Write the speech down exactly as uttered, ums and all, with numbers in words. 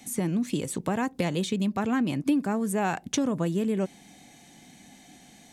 să nu fie supărat pe aleșii din Parlament din cauza ciorovăielilor.